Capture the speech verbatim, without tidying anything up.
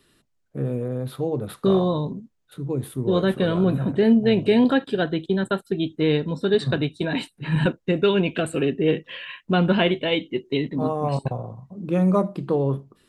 えー、そうですか。そう。すごいすそう、ごい、そだけどもうれはね。全然うん。弦楽器ができなさすぎて、もうそれしかうん。できないってなって、どうにかそれでバンド入りたいって言って入れてもらいました。ああ、弦楽器と